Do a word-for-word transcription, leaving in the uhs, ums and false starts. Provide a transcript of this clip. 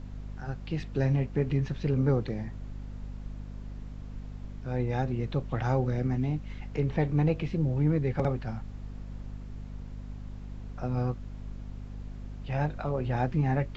आ, किस प्लेनेट पे दिन सबसे लंबे होते हैं? आ, यार ये तो पढ़ा हुआ है मैंने. इनफैक्ट मैंने किसी मूवी में देखा भी था. आ, यार अब याद नहीं आ रहा.